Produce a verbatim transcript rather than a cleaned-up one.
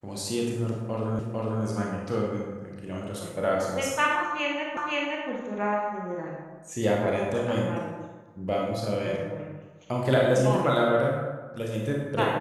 Como siete or- órdenes, órdenes de magnitud de, de kilómetros atrás, más. Estamos bien de, bien de cultura general. Sí, aparentemente. Vamos a ver. Bueno, Aunque la, la siguiente dale, palabra, la siguiente pregunta. dale.